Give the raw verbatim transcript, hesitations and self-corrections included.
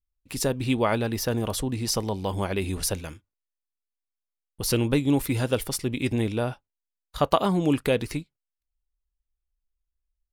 كتابه وعلى لسان رسوله صلى الله عليه وسلم. وسنبين في هذا الفصل بإذن الله خطأهم الكارثي